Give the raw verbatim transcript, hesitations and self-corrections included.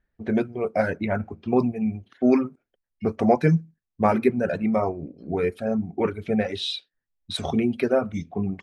كنت مدمن آه، يعني كنت مدمن فول بالطماطم مع الجبنه القديمه و- وفاهم ورغيفين عيش سخنين كده بيكون